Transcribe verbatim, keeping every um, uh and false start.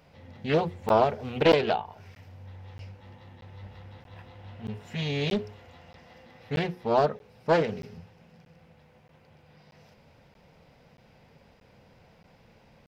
U for umbrella. V, V for violin.